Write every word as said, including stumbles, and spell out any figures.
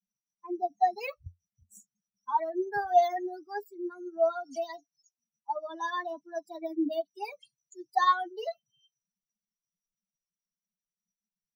అని చెప్తుంది. ఆ రెండు ఏనుగు సింహం రోజు ఒలగాడు ఎప్పుడు వచ్చాడని బయటికి చూస్తా ఉండి